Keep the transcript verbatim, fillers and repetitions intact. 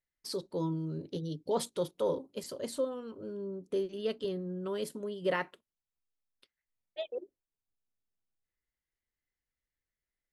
sus- con eh, costos, todo. Eso, eso mm, te diría que no es muy grato.